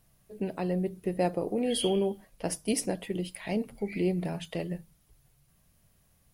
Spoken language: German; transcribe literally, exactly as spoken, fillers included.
Alle Mitbewerber unisono, dass dies natürlich kein Problem darstelle.